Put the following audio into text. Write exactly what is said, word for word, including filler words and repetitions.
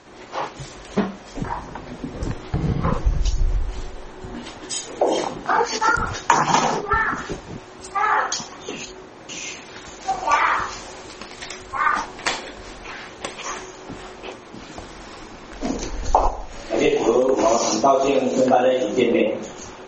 很高兴跟大家一起见面。